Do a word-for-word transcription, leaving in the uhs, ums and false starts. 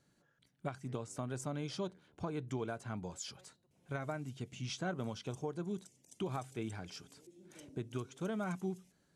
وقتی داستان رسانه‌ای شد، پای دولت هم باز شد. روندی که پیشتر به مشکل خورده بود، دو هفته‌ای حل شد. به دکتر محبوب